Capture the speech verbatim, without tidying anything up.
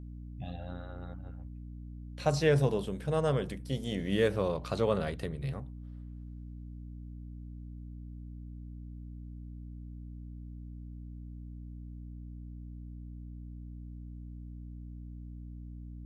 아, 타지에서도 좀 편안함을 느끼기 위해서 가져가는 아이템이네요.